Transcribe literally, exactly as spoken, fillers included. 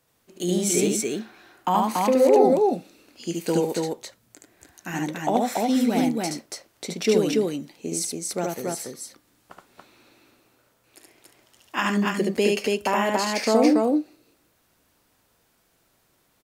Easy, after all, he thought, and off he went to join his brothers. And the big bad troll?